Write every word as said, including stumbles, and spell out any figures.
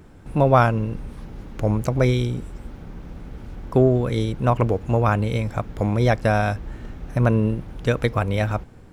เมื่อวานผมต้องไปกู้ไอ้นอกระบบเมื่อวานนี้เองครับผมไม่อยากจะให้มันเยอะไปกว่านี้ครับ